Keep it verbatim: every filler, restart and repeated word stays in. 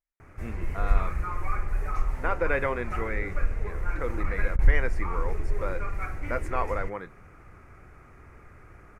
Mm-hmm. Um, not that I don't enjoy, you know, totally made up fantasy worlds, but that's not what I wanted.